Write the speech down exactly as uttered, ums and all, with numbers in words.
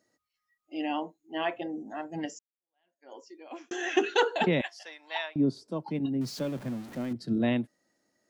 You know, now I can, I'm going to see landfills, you know. Yeah, so now you're stopping these solar panels going to landfills.